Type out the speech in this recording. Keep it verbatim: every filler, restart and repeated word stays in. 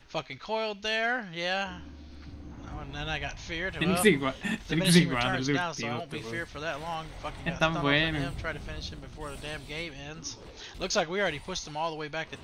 Fucking coiled there, yeah. Oh, and then I got feared. Well, the minute he returns now, so I won't be feared for that long. Fucking got thumbed on him, try to finish him before the damn game ends. Looks like we already pushed him all the way back to